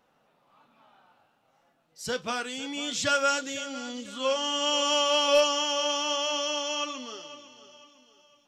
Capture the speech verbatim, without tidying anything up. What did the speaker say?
سپری می شود این ظلم